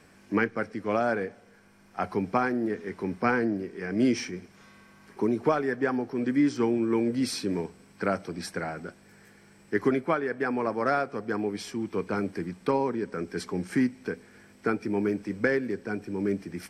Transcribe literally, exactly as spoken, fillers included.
ma in particolare a compagne e compagni e amici con i quali abbiamo condiviso un lunghissimo tratto di strada e con i quali abbiamo lavorato, abbiamo vissuto tante vittorie, tante sconfitte, tanti momenti belli e tanti momenti difficili.